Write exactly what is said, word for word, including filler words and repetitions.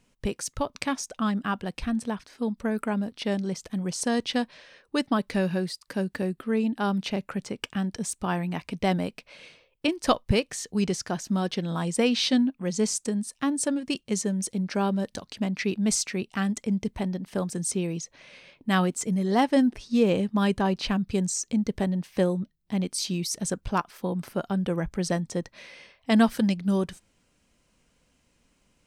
Picks podcast. I'm Abla Kanzlaft, film programmer, journalist and researcher, with my co-host Coco Green, armchair critic and aspiring academic. In Top Picks, we discuss marginalisation, resistance and some of the isms in drama, documentary, mystery and independent films and series. Now it's in eleventh year MyDai champions independent film and its use as a platform for underrepresented and often ignored